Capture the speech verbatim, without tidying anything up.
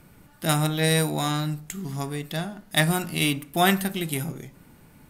তাহলে one two হবে এটা। এখন এই পয়েন্ট থাকলে কি হবে?